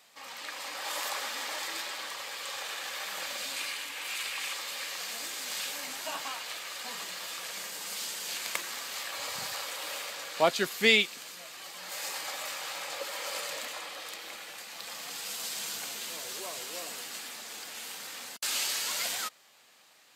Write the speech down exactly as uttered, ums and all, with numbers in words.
Watch your feet.